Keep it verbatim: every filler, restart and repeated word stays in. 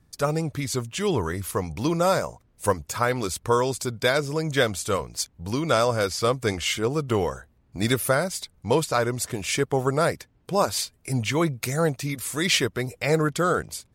Stunning piece of jewelry from Blue Nile. From timeless pearls to dazzling gemstones, Blue Nile has something she'll adore. Need it fast? Most items can ship overnight. Plus, enjoy guaranteed free shipping and returns.